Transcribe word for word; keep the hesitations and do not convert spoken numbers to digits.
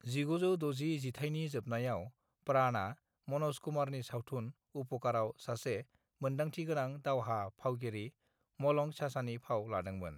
जिगुजौ द'जि जिथाइनि जोबनायाव, प्राणआ मनोज कुमारनि सावथुन उपकारआव सासे मोनदांथिगोनां दावहा फावगिरि मलंग चाचानि फाव लादोंमोन।